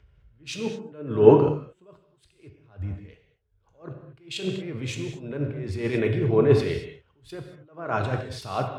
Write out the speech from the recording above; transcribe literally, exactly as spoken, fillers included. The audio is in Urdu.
وشنو کنڈن لوگ اس وقت اس کے اتحادی تھے اور پلکیشن کے وشنو کنڈن کے زیر نگی ہونے سے اسے پلوا راجا کے ساتھ